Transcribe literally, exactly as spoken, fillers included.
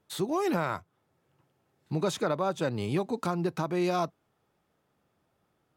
すごいね。昔からばあちゃんによく噛んで食べや